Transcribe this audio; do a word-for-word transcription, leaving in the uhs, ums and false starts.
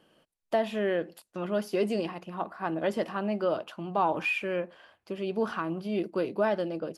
但是怎么说，雪景也还挺好看的，而且它那个城堡是就是一部韩剧鬼怪的那个